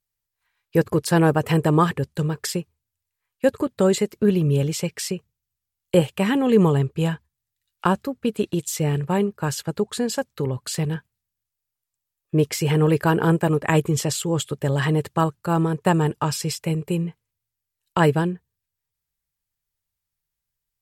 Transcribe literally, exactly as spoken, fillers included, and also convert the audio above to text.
Jotkut sanoivat häntä mahdottomaksi, jotkut toiset ylimieliseksi. Ehkä hän oli molempia. Atu piti itseään vain kasvatuksensa tuloksena. Miksi hän olikaan antanut äitinsä suostutella hänet palkkaamaan tämän assistentin? Aivan.